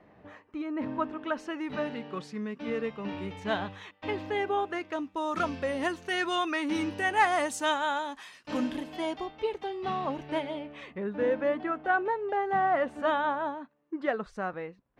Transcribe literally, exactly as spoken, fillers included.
Tienes cuatro clases de ibéricos si me quiere conquistar. El cebo de campo rompe, el cebo me interesa. Con recebo pierdo el norte, el de bellota me embeleza. Ya lo sabes,